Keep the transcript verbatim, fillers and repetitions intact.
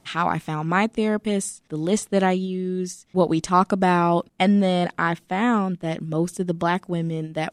how I found my therapist, the list that I use, what we talk about. And then I found that most of the Black women that